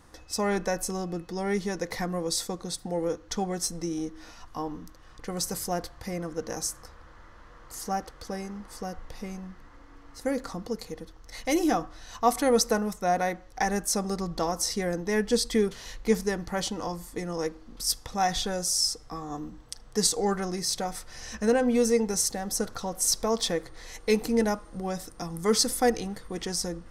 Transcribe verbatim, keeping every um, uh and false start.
Sorry, that's a little bit blurry here. The camera was focused more towards the um, towards the flat pane of the desk. Flat plane, flat pane. It's very complicated. Anyhow, after I was done with that, I added some little dots here and there just to give the impression of, you know, like splashes, um, disorderly stuff. And then I'm using the stamp set called Spell Check, inking it up with um, VersaFine ink, which is a